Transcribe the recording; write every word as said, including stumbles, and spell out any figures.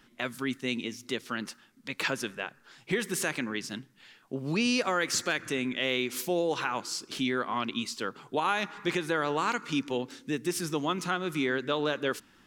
Everything is different because of that. Here's the second reason. We are expecting a full house here on Easter. Why? Because there are a lot of people that this is the one time of year they'll let their